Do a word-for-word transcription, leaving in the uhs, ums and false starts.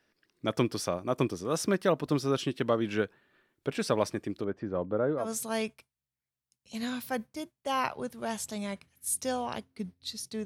Na tomto sa, na tomto sa zasmete, ale potom sa začnete baviť, že prečo sa vlastne týmto veci zaoberajú. I was like, you know, if I did that with wrestling, I still I could just do